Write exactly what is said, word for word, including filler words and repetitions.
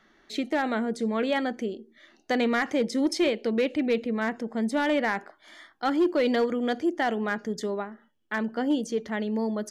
શીતળામાં હજુ મળ્યા નથી. તને માથે જૂ છે તો બેઠી બેઠી માથું ખંજવાળે રાખ. અહીં કોઈ નવરું નથી તારું માથું જોવા. આમ કહી જેઠાણી મોં